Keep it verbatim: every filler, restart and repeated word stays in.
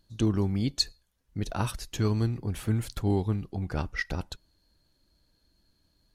Dolomit mit acht Türmen und fünf Toren umgab Stadt.